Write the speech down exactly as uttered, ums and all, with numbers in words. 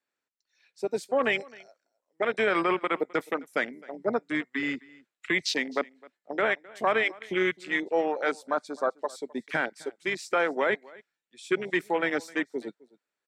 So this morning, I'm going to do a little bit of a different thing. I'm going to do be preaching, but I'm going to try to include you all as much as I possibly can. So please stay awake. You shouldn't be falling asleep because it